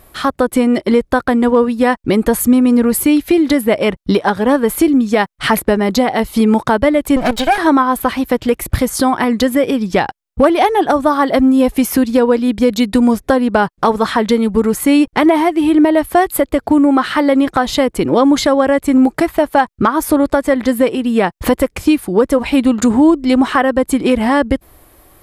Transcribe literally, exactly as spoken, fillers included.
محطة للطاقة النووية من تصميم روسي في الجزائر لأغراض سلمية حسب ما جاء في مقابلة أجراها مع صحيفة الإكسبريسيون الجزائرية. ولأن الأوضاع الأمنية في سوريا وليبيا جد مضطربة، أوضح الجانب الروسي أن هذه الملفات ستكون محل نقاشات ومشاورات مكثفة مع السلطات الجزائرية، فتكثيف وتوحيد الجهود لمحاربة الإرهاب